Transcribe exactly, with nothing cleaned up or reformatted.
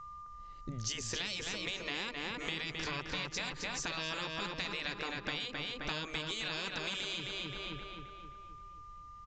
जिसलै इस म्हीनै मेरे खाते च सालाना भत्ते दी रकम पेई तां मिगी राहत मिली।